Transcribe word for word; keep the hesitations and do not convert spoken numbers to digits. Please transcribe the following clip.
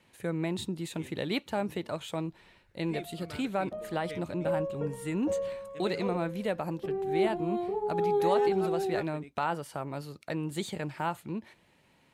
für Menschen, die schon viel erlebt haben, vielleicht auch schon in der Psychiatrie waren, vielleicht noch in Behandlung sind oder immer mal wieder behandelt werden, aber die dort eben sowas wie eine Basis haben, also einen sicheren Hafen.